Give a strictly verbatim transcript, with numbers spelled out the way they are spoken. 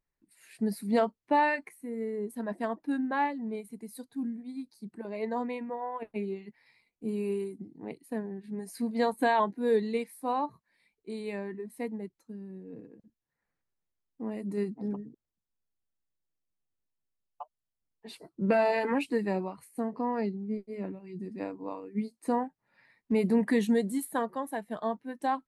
Je me souviens pas que c'est ça m'a fait un peu mal, mais c'était surtout lui qui pleurait énormément et et ouais, ça me je me souviens ça un peu l'effort et heu, le fait de m'être, heu, ouais de de je bah, moi je devais avoir cinq ans et lui alors il devait avoir huit ans. Mais donc, heu, je me dis cinq ans, ça fait un peu tard